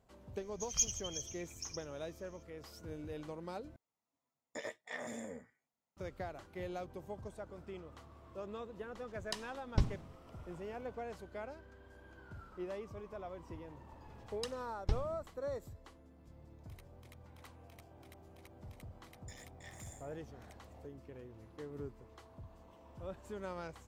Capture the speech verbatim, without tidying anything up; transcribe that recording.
Tengo dos funciones, que es, bueno, el Eye Servo, que es el, el normal, de cara, que el autofoco sea continuo. Entonces no, ya no tengo que hacer nada más que enseñarle cuál es su cara y de ahí solita la voy a ir siguiendo. Una, dos, tres. Padrísimo, está increíble, qué bruto. Vamos a hacer una más.